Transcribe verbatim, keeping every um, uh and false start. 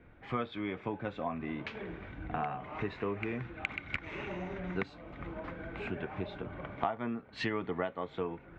First, we will focus on the uh, pistol here. Just shoot the pistol. I haven't zeroed the red also